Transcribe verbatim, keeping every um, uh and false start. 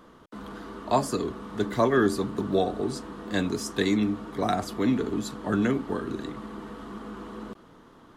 Also, the colors of the walls and the stained glass windows are noteworthy.